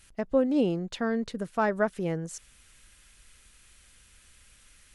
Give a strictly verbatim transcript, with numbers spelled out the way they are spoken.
Eponine turned to the five ruffians.